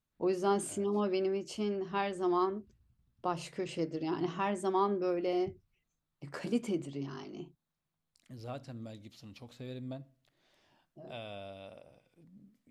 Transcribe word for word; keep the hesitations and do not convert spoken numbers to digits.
O yüzden Evet. sinema benim için her zaman baş köşedir. Yani her zaman böyle e, kalitedir yani. Zaten Mel Gibson'ı çok severim ben. Evet. Ee,